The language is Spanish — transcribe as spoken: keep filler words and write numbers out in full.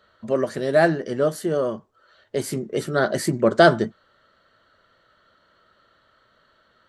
Por lo general, el ocio es, im- es, una, es importante.